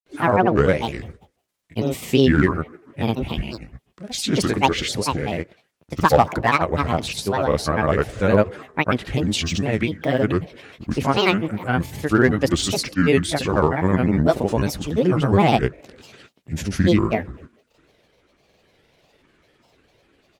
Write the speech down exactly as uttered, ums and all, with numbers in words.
are away in fear and pain. That's just a gracious way to talk about what has slow us in our life, though our intentions may be good. We find uh, through the vicissitudes of our own willfulness, we live away in fear.